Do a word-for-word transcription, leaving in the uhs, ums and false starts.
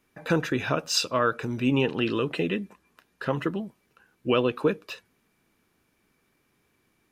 Backcountry huts are conveniently located, comfortable, well equipped.